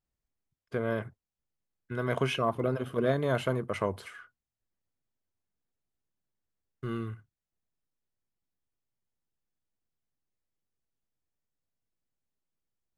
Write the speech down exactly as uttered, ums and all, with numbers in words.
تمام. انما يخش مع فلان الفلاني عشان يبقى شاطر. امم.